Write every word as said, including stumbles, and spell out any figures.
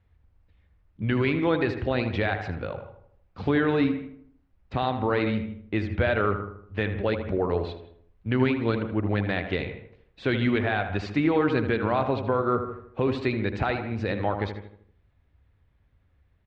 New England is playing Jacksonville. Clearly, Tom Brady is better than Blake Bortles. New England would win that game. So you would have the Steelers and Ben Roethlisberger hosting the Titans and Marcus